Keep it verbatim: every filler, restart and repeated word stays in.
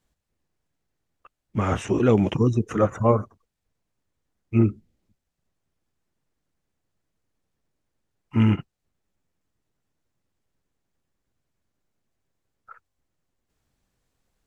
مع السوق لو متوازن في الاسعار. مم. مم.